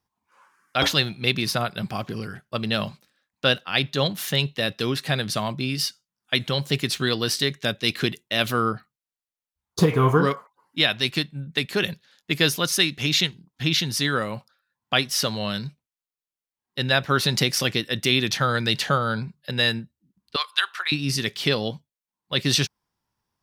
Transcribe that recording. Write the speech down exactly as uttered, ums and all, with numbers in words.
actually, maybe it's not unpopular. Let me know. But I don't think that those kind of zombies, I don't think it's realistic that they could ever take over. Ro- yeah, they could. They couldn't, because let's say patient patient zero bites someone, and that person takes like a, a day to turn. They turn, and then they're pretty easy to kill. Like it's just